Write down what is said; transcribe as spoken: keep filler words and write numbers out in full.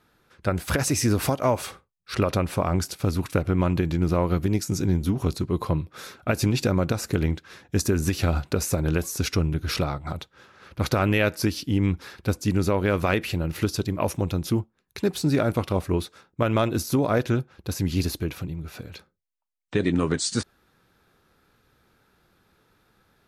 Dann fresse ich sie sofort auf. Schlotternd vor Angst versucht Weppelmann, den Dinosaurier wenigstens in den Sucher zu bekommen. Als ihm nicht einmal das gelingt, ist er sicher, dass seine letzte Stunde geschlagen hat. Doch da nähert sich ihm das Dinosaurier-Weibchen und flüstert ihm aufmunternd zu: Knipsen Sie einfach drauf los. Mein Mann ist so eitel, dass ihm jedes Bild von ihm gefällt. Der Dino-Witz des